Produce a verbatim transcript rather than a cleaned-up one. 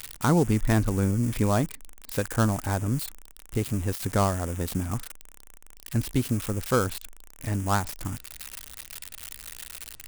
"I will be Pantaloon, if you like," said Colonel Adams, taking his cigar out of his mouth, and speaking for the first and last time.